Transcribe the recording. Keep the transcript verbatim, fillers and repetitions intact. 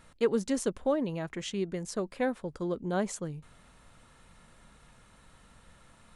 It was disappointing after she had been so careful to look nicely.